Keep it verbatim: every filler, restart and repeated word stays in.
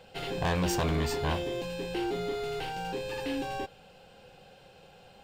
Yani مثلا مثلا